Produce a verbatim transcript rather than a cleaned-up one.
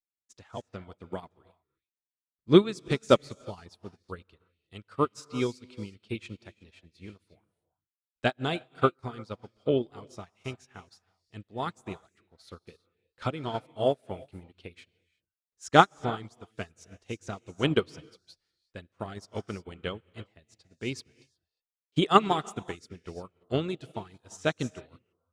to help them with the robbery. Lewis picks up supplies for the break-in, and Kurt steals the communication technician's uniform. That night, Kurt climbs up a pole outside Hank's house and blocks the electrical circuit, cutting off all phone communication. Scott climbs the fence and takes out the window sensors, then pries open a window and heads to the basement. He unlocks the basement door, only to find a second door